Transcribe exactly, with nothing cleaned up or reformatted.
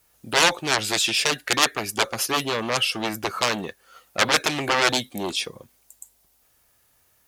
Долг наш защищать крепость до последнего нашего издыхания, об этом и говорить нечего.